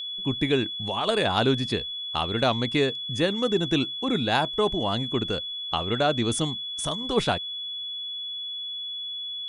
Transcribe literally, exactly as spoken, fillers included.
കുട്ടികൾ വളരെ ആലോചിച്ച് അവരുടെ അമ്മയ്ക്ക് ജന്മദിനത്തിൽ ഒരു ലാപ്ടോപ്പ് വാങ്ങിക്കൊടുത്ത് അവരുടെ ആ ദിവസം സന്തോഷാക്കി.